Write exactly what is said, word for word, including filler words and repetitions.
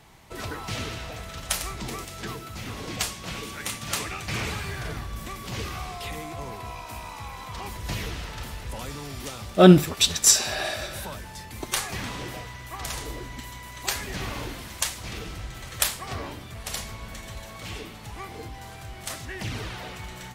Unfortunate.